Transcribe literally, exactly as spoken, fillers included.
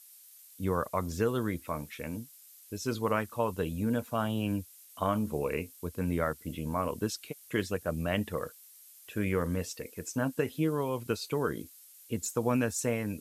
your auxiliary function. This is what I call the unifying envoy within the R P G model. This character is like a mentor to your mystic. It's not the hero of the story. It's the one that's saying,